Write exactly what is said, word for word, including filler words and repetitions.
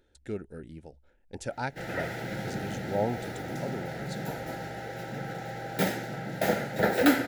good or evil, and to act right because it is wrong to do otherwise.